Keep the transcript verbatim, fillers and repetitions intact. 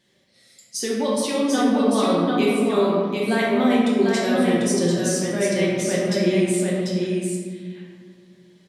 So what's your number one? If you're, if like my daughter, for instance, twenties, twenties,